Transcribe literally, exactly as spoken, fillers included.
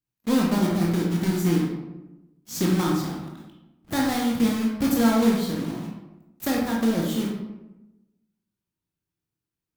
没有办的团队一定是先骂小孩，但那一天不知道为什么，在他跟我去